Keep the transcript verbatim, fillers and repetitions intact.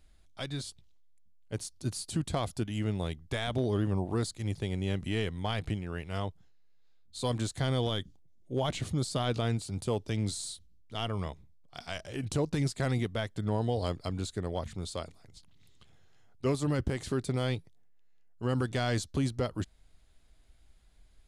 I just, it's it's too tough to even like dabble or even risk anything in the N B A, in my opinion, right now. So I'm just kind of like watching from the sidelines until things, I don't know, I, until things kind of get back to normal. I'm, I'm just going to watch from the sidelines. Those are my picks for tonight. Remember, guys, please bet.